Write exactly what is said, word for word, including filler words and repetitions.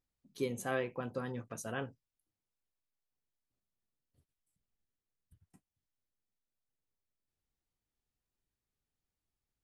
quién sabe cuántos años pasarán.